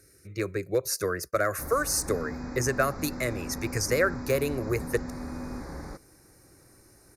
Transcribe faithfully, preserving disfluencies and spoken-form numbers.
deal big whoop stories, but our first story is about the Emmys because they are getting with the